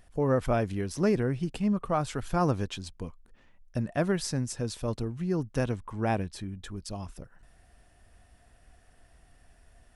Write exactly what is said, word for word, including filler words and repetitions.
Four or five years later, he came across Rafalovich's book, and ever since has felt a real debt of gratitude to its author.